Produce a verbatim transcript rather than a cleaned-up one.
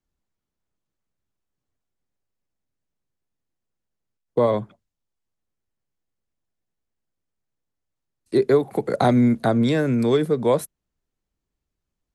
Qual? Eu, eu- a, a minha noiva gosta